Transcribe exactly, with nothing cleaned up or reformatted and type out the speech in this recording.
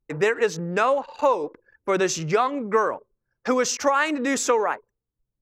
there is no hope for this young girl who is trying to do so right.